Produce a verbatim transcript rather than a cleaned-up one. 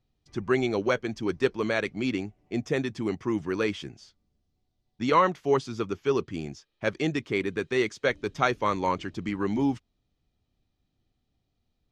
to bringing a weapon to a diplomatic meeting intended to improve relations. The armed forces of the Philippines have indicated that they expect the Typhoon launcher to be removed